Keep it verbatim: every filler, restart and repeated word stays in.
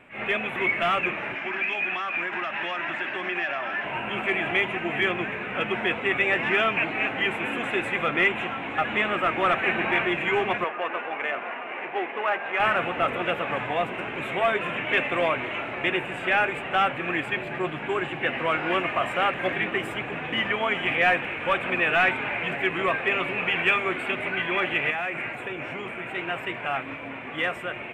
Temos lutado por um novo marco regulatório do setor mineral. Infelizmente, o governo do P T vem adiando isso sucessivamente. Apenas agora, há pouco tempo, enviou uma proposta ao Congresso e voltou a adiar a votação dessa proposta. Os royalties de petróleo beneficiaram estados e municípios produtores de petróleo no ano passado com trinta e cinco bilhões de reais. Royalties minerais distribuiu apenas um bilhão e oitocentos milhões de reais. Isso é injusto, isso é inaceitável. E essa